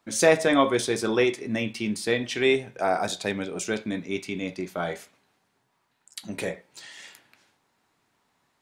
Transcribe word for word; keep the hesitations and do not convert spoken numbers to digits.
The setting obviously is the late nineteenth century, uh, as the time as it was written in eighteen eighty-five. Okay.